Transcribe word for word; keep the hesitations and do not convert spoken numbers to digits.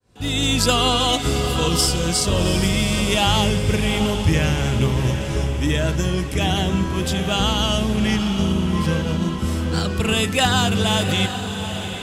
Fosse solo lì al primo piano, via del campo ci va un illuso a pregarla di